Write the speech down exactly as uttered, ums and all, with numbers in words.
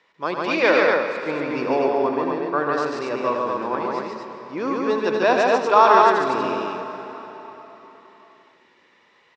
My dear, screamed the old woman earnestly above the noise, you've been the best of daughters to me.